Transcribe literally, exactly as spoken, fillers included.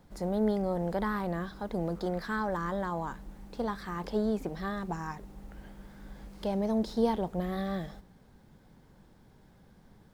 จะไม่มีเงินก็ได้นะเขาถึงมากินข้าวร้านเราอะที่ราคาแค่ยี่สิบห้าบาทแกไม่ต้องเครียดหรอกนะ